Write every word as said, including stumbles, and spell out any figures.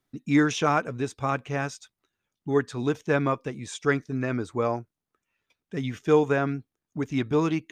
earshot of this podcast, Lord, to lift them up, that you strengthen them as well, that you fill them with the ability